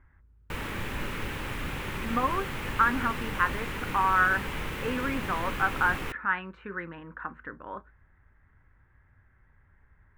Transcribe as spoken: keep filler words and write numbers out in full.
Most unhealthy habits are a result of us trying to remain comfortable.